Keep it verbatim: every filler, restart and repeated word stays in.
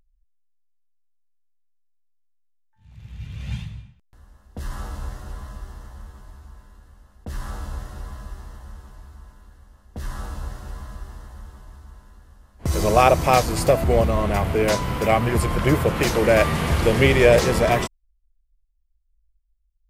There's a lot of positive stuff going on out there that our music can do for people that the media isn't actually